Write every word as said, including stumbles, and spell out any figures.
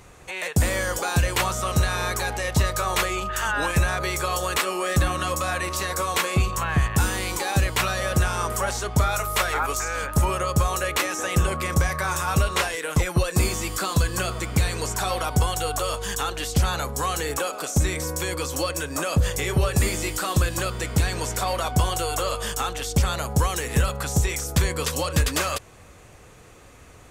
Everybody wants some now, I got that check on me. When I be going through it, don't nobody check on me. I ain't got it, player, now I'm fresh up out of favors. Foot up on the gas, ain't looking back, I holler later. It wasn't easy coming up, the game was cold, I bundled up. I'm just trying to run it up, cause six figures wasn't enough. It wasn't easy coming up, the game was cold, I bundled up. I'm just trying to run it up, cause six figures wasn't enough.